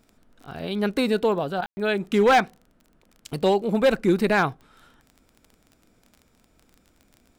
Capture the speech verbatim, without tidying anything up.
Đấy, nhắn tin cho tôi bảo rằng anh ơi anh cứu em. Tôi cũng không biết là cứu thế nào.